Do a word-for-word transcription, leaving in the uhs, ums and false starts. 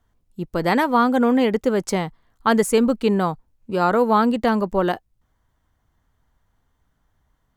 இப்ப தானே வாங்கணும்னு எடுத்து வச்சேன், அந்த செம்புக் கிண்ணம் யாரோ வாங்கிட்டாங்க போல.